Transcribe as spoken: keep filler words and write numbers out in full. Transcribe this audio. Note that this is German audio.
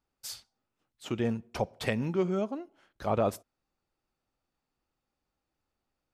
zu den Top Ten gehören, gerade als